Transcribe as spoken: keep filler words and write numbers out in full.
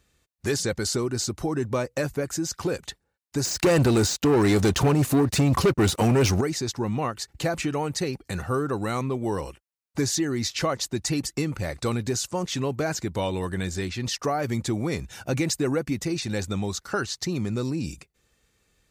This episode is supported by F X's Clipped, the scandalous story of the twenty fourteen Clippers owner's racist remarks captured on tape and heard around the world. The series charts the tape's impact on a dysfunctional basketball organization striving to win against their reputation as the most cursed team in the league.